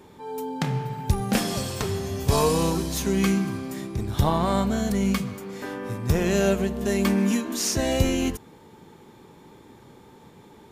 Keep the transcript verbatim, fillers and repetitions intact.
Poetry in harmony in everything you say.